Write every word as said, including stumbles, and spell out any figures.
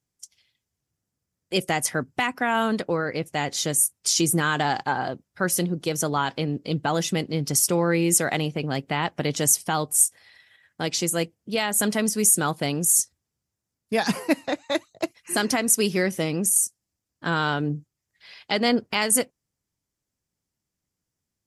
if that's her background or if that's just she's not a, a person who gives a lot in embellishment into stories or anything like that. But it just felt like she's like, yeah, sometimes we smell things. Yeah. Sometimes we hear things. Um, and then as it